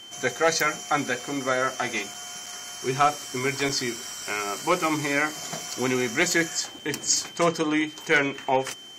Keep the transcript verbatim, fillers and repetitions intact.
the crusher and the conveyor again. We have emergency uh, bottom here. When we press it, it's totally turn off.